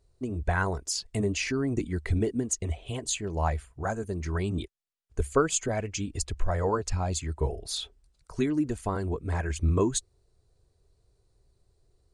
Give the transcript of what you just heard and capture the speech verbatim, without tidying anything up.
balance and ensuring that your commitments enhance your life rather than drain you. The first strategy is to prioritize your goals. Clearly define what matters most